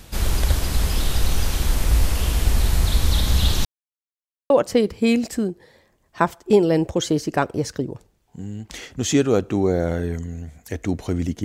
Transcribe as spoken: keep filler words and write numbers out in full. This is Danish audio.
Stort set hele tiden haft en eller anden proces i gang, jeg skriver. Mm. Nu siger du, at du er, øh, at du er privilegeret.